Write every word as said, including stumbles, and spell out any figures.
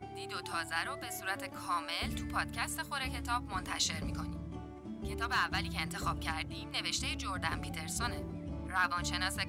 دید و تازه رو به صورت کامل تو پادکست خوره کتاب منتشر میکنیم. کتاب اولی که انتخاب کردیم نوشته جردن پیترسونه، روانشناس